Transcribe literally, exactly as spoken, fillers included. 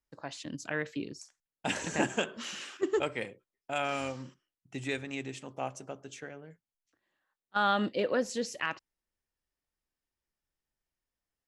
the questions. I refuse. Okay. Okay. Um, did you have any additional thoughts about the trailer? Um, it was just absolutely